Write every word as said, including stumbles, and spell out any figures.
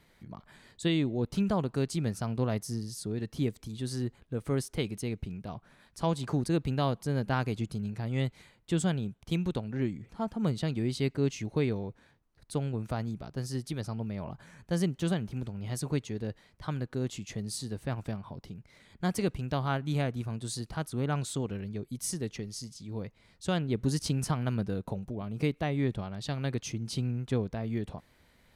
嘛，所以我听到的歌基本上都来自所谓的 T F T， 就是 The First Take 这个频道，超级酷。这个频道真的大家可以去听听看，因为就算你听不懂日语，他他们很像有一些歌曲会有中文翻译吧，但是基本上都没有了。但是就算你听不懂，你还是会觉得他们的歌曲诠释的非常非常好听。那这个频道它厉害的地方就是，它只会让所有的人有一次的诠释机会，虽然也不是清唱那么的恐怖啊，你可以带乐团啊，像那个群青就有带乐团。